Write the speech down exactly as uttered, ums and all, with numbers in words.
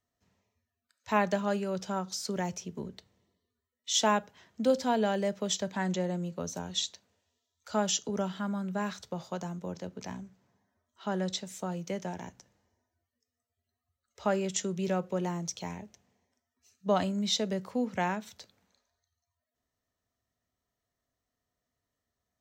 پرده های اتاق صورتی بود. شب دو تا لاله پشت پنجره می گذاشت. کاش او را همان وقت با خودم برده بودم. حالا چه فایده دارد؟ پای چوبی را بلند کرد. با این میشه به کوه رفت؟